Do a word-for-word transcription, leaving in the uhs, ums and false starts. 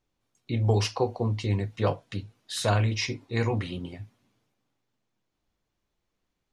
Il bosco contiene pioppi, salici e robinie.